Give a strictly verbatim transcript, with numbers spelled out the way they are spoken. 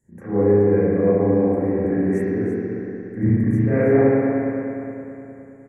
tuvalette lavabo olayını birleştirip büyük bir sürü erzak